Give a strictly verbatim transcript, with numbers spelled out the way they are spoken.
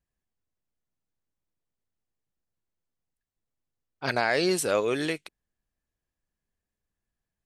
انا عايز اقولك